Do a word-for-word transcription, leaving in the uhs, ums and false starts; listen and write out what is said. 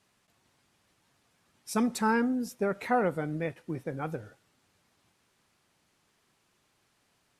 Sometimes their caravan met with another.